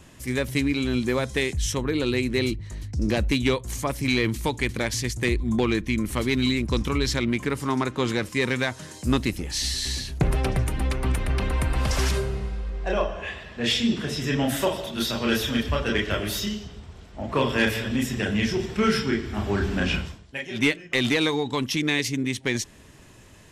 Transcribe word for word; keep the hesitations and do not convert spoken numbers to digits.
Sociedad civil en el debate sobre la ley del gatillo fácil enfoque tras este boletín. Fabián Ili en controles, al micrófono Marcos García Herrera, Noticias. Alors, la Chine, précisément forte de sa relation étroite avec la Russie, encore réaffirmée ces derniers jours, peut jouer un rôle majeur. El diálogo con China es indispensable.